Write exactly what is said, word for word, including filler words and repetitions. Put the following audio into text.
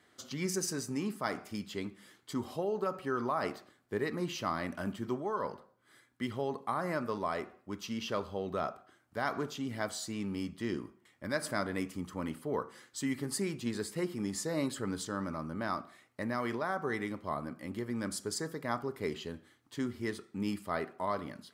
Jesus' Nephite teaching to hold up your light, that it may shine unto the world. Behold, I am the light which ye shall hold up, that which ye have seen me do. And that's found in eighteen twenty-four. So you can see Jesus taking these sayings from the Sermon on the Mount and now elaborating upon them and giving them specific application to his Nephite audience.